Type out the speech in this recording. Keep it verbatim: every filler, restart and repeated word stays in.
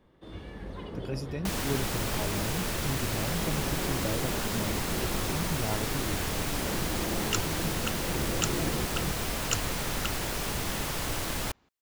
Der Präsident wurde vom Parlament in gemeinsamer Sitzung Beirat ernannt, für sieben Jahre gewählt.